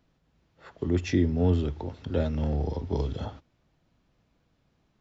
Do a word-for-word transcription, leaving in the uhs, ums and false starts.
включи музыку для нового года